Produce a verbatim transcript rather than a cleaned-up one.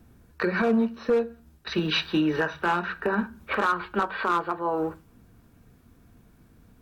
Krhanice, příští zastávka Chrást nad Sázavou.